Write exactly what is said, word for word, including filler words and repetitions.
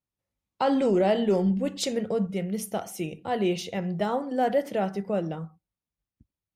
Allura llum b'wiċċi minn quddiem nistaqsi għaliex hemm dawn l-arretrati kollha.